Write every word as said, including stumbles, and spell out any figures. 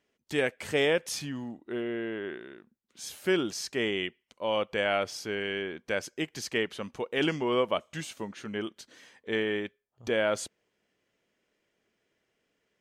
der kreative øh, fællesskab og deres, øh, deres ægteskab, som på alle måder var dysfunktionelt. Øh, deres